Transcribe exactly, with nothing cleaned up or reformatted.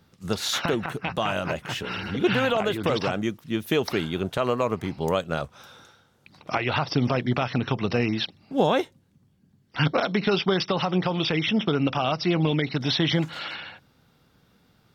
the Stoke by-election? You can do it on this programme. You, you feel free. You can tell a lot of people right now. Uh, you'll have to invite me back in a couple of days. Why? Because we're still having conversations within the party, and we'll make a decision